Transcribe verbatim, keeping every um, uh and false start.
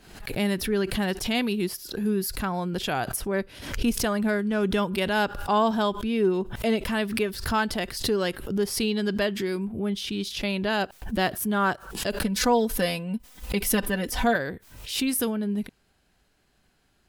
and it's really kind of Tammy who's who's calling the shots, where he's telling her, no, don't get up, I'll help you. And it kind of gives context to like the scene in the bedroom when she's chained up. That's not a control thing, except that it's her. She's the one in the